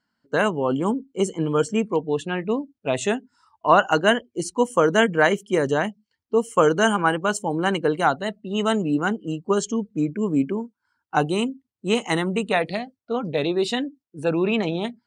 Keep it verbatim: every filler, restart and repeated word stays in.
the volume is inversely proportional to pressure। और अगर इसको फर्दर ड्राइव किया जाए तो फर्दर हमारे पास फॉर्मूला निकल के आता है P one V one equals to P to V to. Again ये एन एम डी कैट है तो डेरिवेशन ज़रूरी नहीं है,